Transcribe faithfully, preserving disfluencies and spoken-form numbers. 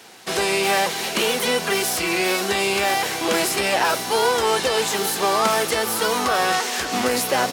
И депрессивные мысли о будущем сводят с ума. Мы с тобой